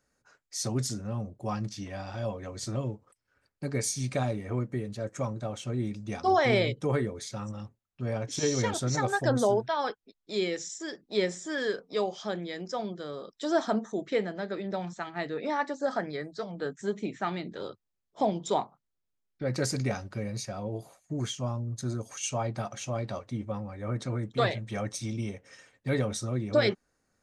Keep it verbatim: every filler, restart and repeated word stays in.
手指那种关节啊，还有有时候那个膝盖也会被人家撞到，所以两边对，都会有伤啊。对啊，所以有时候那个像像那个风是楼道也是也是有很严重的，就是很普遍的那个运动伤害，对，因为它就是很严重的肢体上面的碰撞。对，这是两个人想要互双，就是摔倒摔倒地方嘛，然后就会变成对比较激烈，然后有时候也会对